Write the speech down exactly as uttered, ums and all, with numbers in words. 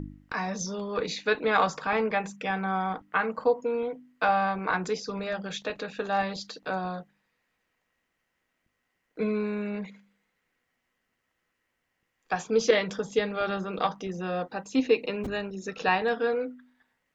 Also ich würde mir Australien ganz gerne angucken. Ähm, an sich so mehrere Städte vielleicht. Äh, mh, was mich ja interessieren würde, sind auch diese Pazifikinseln, diese kleineren.